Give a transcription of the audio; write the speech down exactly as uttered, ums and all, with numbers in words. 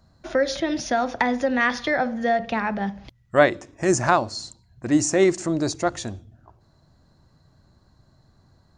refers to himself as the master of the Kaaba. Right, his house that he saved from destruction.